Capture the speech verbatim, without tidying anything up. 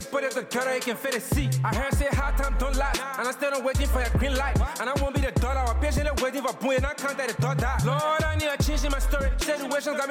But if the cutter, it can fit a seat. I heard say hard time don't last, and I still waiting for your green light. And I won't be the dollar, I'm patiently waiting for boy, and I can't let the door die. Lord, I need a change in my story. Situations got me